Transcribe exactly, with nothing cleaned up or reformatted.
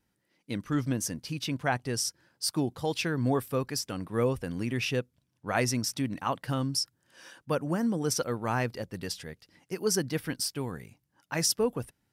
Improvements in teaching practice, school culture more focused on growth and leadership, rising student outcomes. But when Melissa arrived at the district, it was a different story. I spoke with her.